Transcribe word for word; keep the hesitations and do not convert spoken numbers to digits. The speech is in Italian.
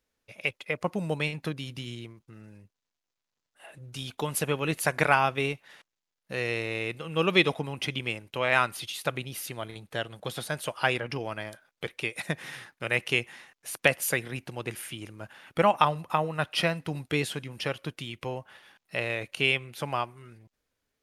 È è proprio un momento di di mhmm, di consapevolezza grave, ehm, no non lo vedo come un cedimento, eh, anzi ci sta benissimo all'interno. In questo senso hai ragione, perché non è che spezza il ritmo del film, però ha un ha un accento, un peso di un certo tipo, ehm, che insomma, mhmm